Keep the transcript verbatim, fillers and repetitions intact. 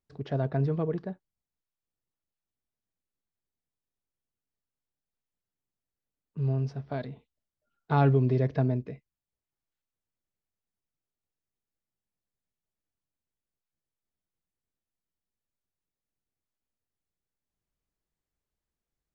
escuchada canción favorita? Mon Safari. Álbum directamente.